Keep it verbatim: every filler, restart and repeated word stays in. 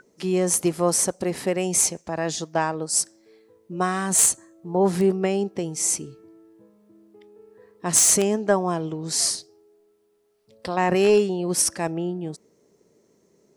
guias de vossa preferência para ajudá-los, mas movimentem-se. Acendam a luz, clareiem os caminhos,